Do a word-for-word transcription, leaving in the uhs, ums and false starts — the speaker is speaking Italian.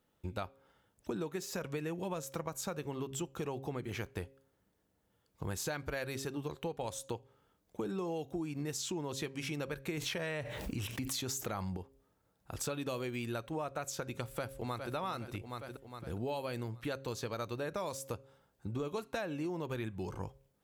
quello che serve le uova strapazzate con lo zucchero come piace a te. Come sempre eri seduto al tuo posto, quello cui nessuno si avvicina perché c'è il tizio strambo. Al solito avevi la tua tazza di caffè fumante davanti, fumante, fumante, le uova in un piatto separato dai toast, due coltelli, uno per il burro.